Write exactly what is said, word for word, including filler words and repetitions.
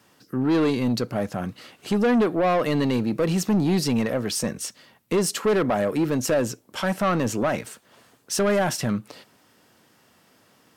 really into Python. He learned it while in the Navy, but he's been using it ever since. His Twitter bio even says, Python is life. So I asked him,